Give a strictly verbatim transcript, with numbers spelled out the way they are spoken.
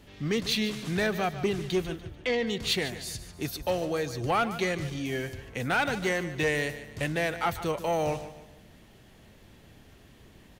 Michi never been given any chance. It's always one game here, another game there, and then after all,